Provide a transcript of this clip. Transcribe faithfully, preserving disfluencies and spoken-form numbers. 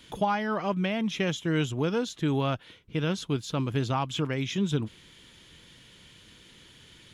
Choir of Manchester is with us to uh, hit us with some of his observations and